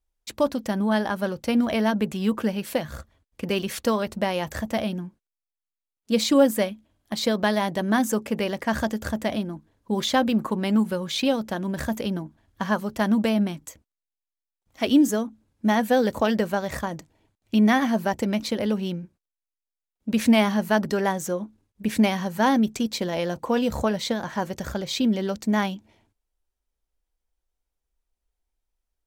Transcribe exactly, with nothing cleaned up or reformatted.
שפוט אותנו על עוולותינו אלא בדיוק להפך, כדי לפתור את בעיית חטאינו. ישוע זה, אשר בא לאדמה זו כדי לקחת את חטאינו, הורשע במקומנו והושיע אותנו מחטאינו, אהב אותנו באמת. האם זו, מעבר לכל דבר אחד, אינה אהבת אמת של אלוהים? בפני אהבה גדולה זו, בפני אהבה אמיתית של האל הכל יכול אשר אהב את החלשים ללא תנאי,